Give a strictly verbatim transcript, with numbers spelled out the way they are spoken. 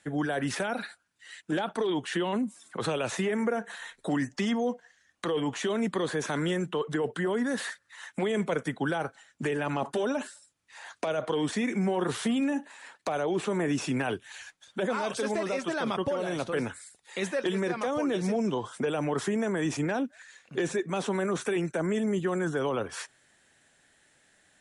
regularizar la producción, o sea, la siembra, cultivo, producción y procesamiento de opioides, muy en particular de la amapola, para producir morfina para uso medicinal. Déjame ah, darte o sea, algunos datos que creo que valen la pena. Es de, el es mercado de en el mundo de la morfina medicinal es más o menos treinta mil millones de dólares.